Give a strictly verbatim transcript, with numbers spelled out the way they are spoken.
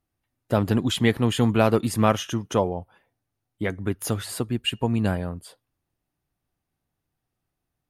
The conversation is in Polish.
Tamten uśmiechnął się blado i zmarszczył czoło, jakby coś sobie przypominając.